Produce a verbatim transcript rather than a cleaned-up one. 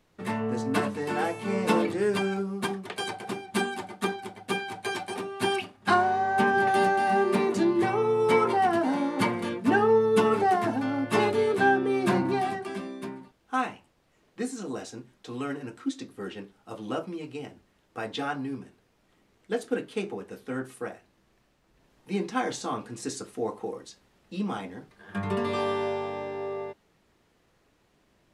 There's nothing I can't do. I need to know now, know now, can you love me again? Hi, this is a lesson to learn an acoustic version of Love Me Again by John Newman. Let's put a capo at the third fret. The entire song consists of four chords: E minor,